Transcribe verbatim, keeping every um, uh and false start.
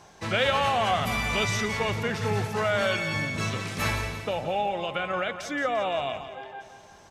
They are the Superficial Friends, the whole of Anorexia.